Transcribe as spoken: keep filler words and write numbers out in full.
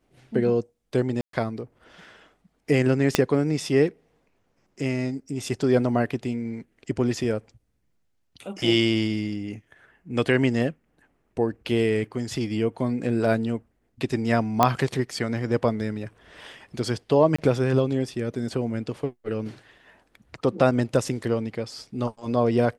Ujú. pero terminé dejando. En la universidad cuando inicié, en- inicié estudiando marketing y publicidad Ok. y no terminé porque coincidió con el año que tenía más restricciones de pandemia. Entonces todas mis clases de la universidad en ese momento fueron Wow. totalmente asincrónicas. No, no había